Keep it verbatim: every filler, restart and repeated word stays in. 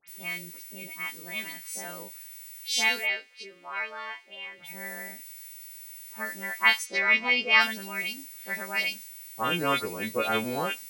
and in Atlanta. So shout out to Marla and her partner Esther. I'm heading down in the morning for her wedding. I'm not going, but I want